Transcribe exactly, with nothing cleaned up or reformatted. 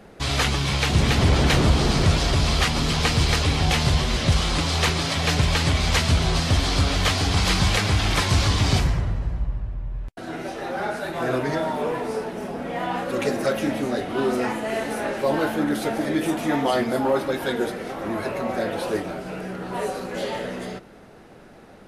Touch you to like, uh, follow my fingers, set the image into your mind, memorize my fingers, and your head comes down to stay down.